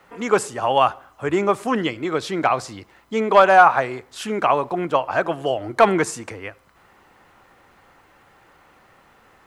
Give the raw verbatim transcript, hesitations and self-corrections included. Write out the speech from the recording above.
呢個時候啊，佢哋應該歡迎呢個宣教士，應該咧係宣教嘅工作係一個黃金嘅時期啊！